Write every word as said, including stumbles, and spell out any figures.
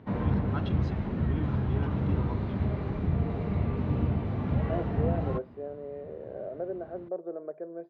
faccia che si fa un problema era tutto da وقت. ماشي يعني بس يعني عماد النحاس برضه لما كان ماسك